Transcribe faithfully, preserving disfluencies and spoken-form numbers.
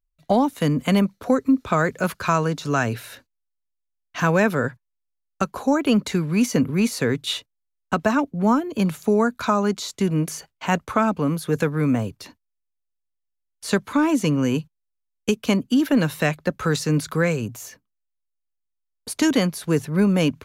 often an important part of college life. However, according to recent research, about one in four college students had problems with a roommate. Surprisingly, it can even affect a person's grades. Students with roommate